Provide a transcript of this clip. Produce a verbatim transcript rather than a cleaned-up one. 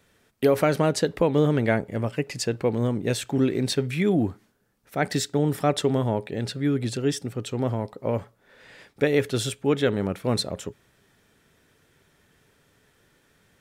Jeg var faktisk meget tæt på at møde ham en gang. Jeg var rigtig tæt på at møde ham. Jeg skulle interviewe faktisk nogen fra Tomahawk. Jeg interviewede guitaristen fra Tomahawk, og bagefter så spurgte jeg, om jeg måtte få hans auto.